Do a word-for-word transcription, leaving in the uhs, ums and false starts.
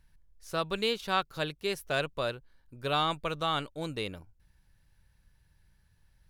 सभनें शा ख'लके स्तर पर ग्राम प्रधान होंदे न।